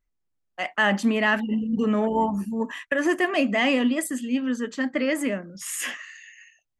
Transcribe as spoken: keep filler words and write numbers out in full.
Admirável Mundo Novo. Para você ter uma ideia, eu li esses livros, eu tinha treze anos.